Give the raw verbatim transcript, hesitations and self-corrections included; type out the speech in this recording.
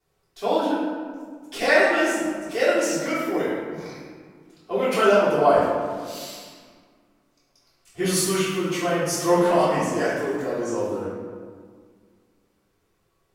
Told you. Cannabis, cannabis is good for you. I'm going to try that with the wife. Here's a solution for the trains. Throw commies. Yeah, throw commies all there.